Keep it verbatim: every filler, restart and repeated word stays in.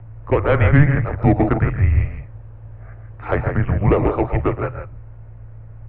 ก่อนหน้านี้ก็ยังทำตัวปกติดีใครจะไม่รู้ล่ะว่าเขาคิดแบบนั้น